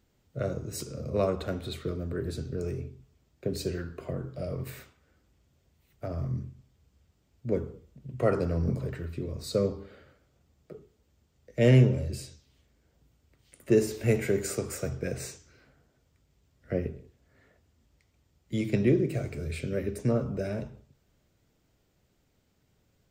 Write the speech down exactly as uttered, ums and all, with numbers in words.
Uh, this, a lot of times this real number isn't really considered part of um, what part of the nomenclature, if you will. So anyways, this matrix looks like this, right? You can do the calculation, right? It's not that